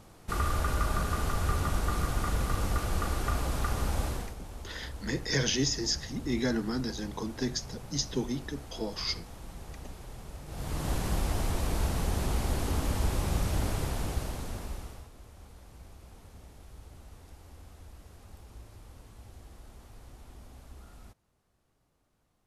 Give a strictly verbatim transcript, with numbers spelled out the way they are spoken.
Mais Hergé s'inscrit également dans un contexte historique proche.